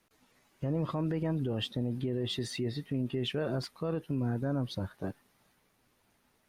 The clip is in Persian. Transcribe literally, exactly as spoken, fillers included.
یعنی میخوام بگم داشتن گرایش سیاسی تو این کشور از کار تو معدنم سخت‌تره